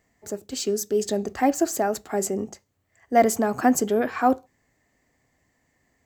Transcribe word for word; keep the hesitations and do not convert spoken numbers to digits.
types of tissues based on the types of cells present. Let us now consider how